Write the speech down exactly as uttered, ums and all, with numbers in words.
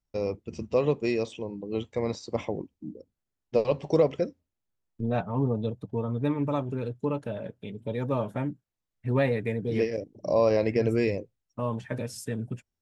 بتتدرب ايه اصلا غير كمان السباحه وال... دربت كوره قبل كده؟ لا، عمري ما جربت كورة. أنا دايما بلعب الكورة ك يعني كرياضة، فاهم؟ هواية اللي جانبية. هي اه يعني جانبيه يعني. اه، مش حاجة أساسية، ما كنتش